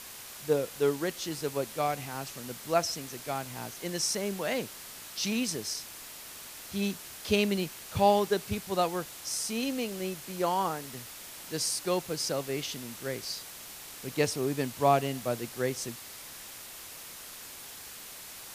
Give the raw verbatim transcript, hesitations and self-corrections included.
the, the riches of what God has for him, the blessings that God has. In the same way, Jesus, he came and he called the people that were seemingly beyond the scope of salvation and grace. But guess what? We've been brought in by the grace of